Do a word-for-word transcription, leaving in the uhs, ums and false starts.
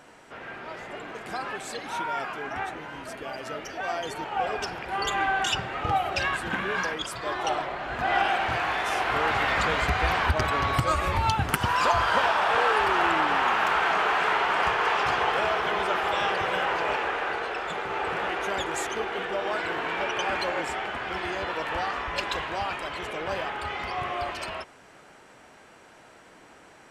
The conversation out there between these guys, I realized that Bolden and Curry were friends and roommates, but uh, Curry's going to chase it down, Fargo defending. Well, there was a foul in that one. He tried to scoop and go under, and Fargo was really able to block, make the block on just a layup.